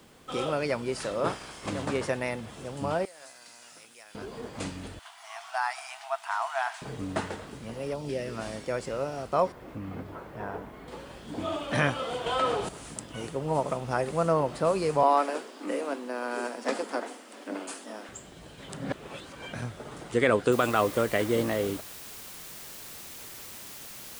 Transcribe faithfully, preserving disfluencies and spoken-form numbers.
Chuyển qua cái dòng dây sữa, dòng dây Chanel, dòng mới hiện giờ nè. Em lai Yên Bách Thảo ra những cái giống dây mà cho sữa tốt. À. Thì cũng có một đồng thời cũng có nuôi một số dây bo nữa để mình uh, sản xuất thịt. Yeah. Với cái đầu tư ban đầu cho trại dây này